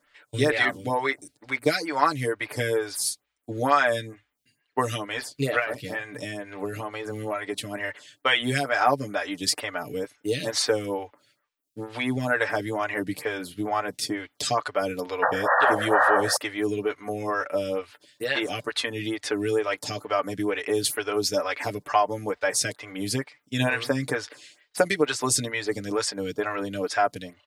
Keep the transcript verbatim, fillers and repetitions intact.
Yeah, yeah, dude. Well, we, we got you on here because, one, we're homies. Yeah. Right. Yeah. And, and we're homies and we want to get you on here. But you have an album that you just came out with. Yeah. And so we wanted to have you on here because we wanted to talk about it a little bit, give you a voice, give you a little bit more of yeah. the opportunity to really like talk about maybe what it is for those that like have a problem with dissecting music. You know mm-hmm. what I'm saying? Because some people just listen to music and they listen to it. They don't really know what's happening.